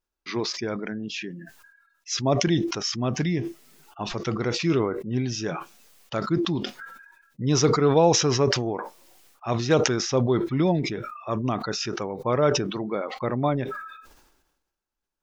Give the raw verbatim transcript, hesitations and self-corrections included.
жесткие ограничения. Смотреть-то смотри, а фотографировать нельзя. Так и тут не закрывался затвор, а взятые с собой пленки, одна кассета в аппарате, другая в кармане,